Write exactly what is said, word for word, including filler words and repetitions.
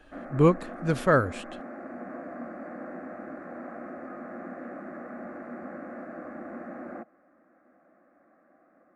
Book the First.